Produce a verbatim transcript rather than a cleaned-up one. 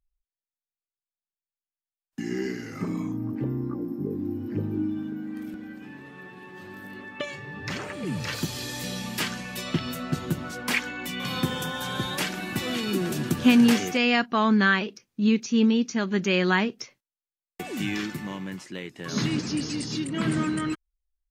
Can you stay up all night, you teamy, till the daylight? A few moments later. Sí, sí, sí, sí, no, no, no.